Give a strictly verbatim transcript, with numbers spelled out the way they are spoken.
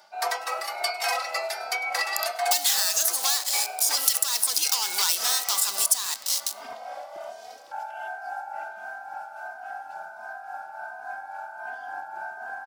ปัญหาก็คือว่าคุณจะกลายเป็นคนที่อ่อนไหวมากต่อคำวิจารณ์